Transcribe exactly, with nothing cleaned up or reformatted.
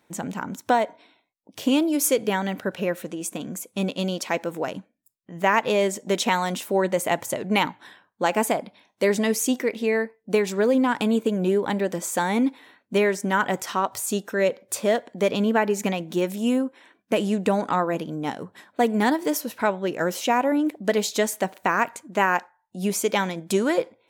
sometimes. But can you sit down and prepare for these things in any type of way? That is the challenge for this episode. Now, like I said, there's no secret here. There's really not anything new under the sun. There's not a top secret tip that anybody's going to give you that you don't already know. Like, none of this was probably earth-shattering, but it's just the fact that you sit down and do it,